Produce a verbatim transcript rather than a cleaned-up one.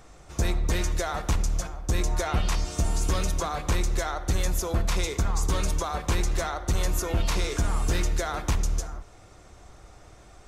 Big, big guy, big guy. SpongeBob, big guy, pants okay. SpongeBob, big guy, pants okay. Big guy.